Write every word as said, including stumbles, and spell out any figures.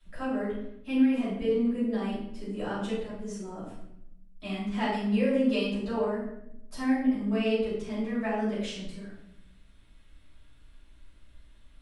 Covered, Henry had bidden good night to the object of his love, and, having nearly gained the door, turned and waved a tender valediction to her.